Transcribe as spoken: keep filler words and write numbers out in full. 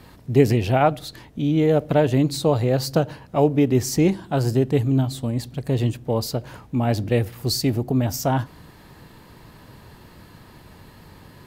desejados e para a gente só resta a obedecer às determinações para que a gente possa, o mais breve possível, começar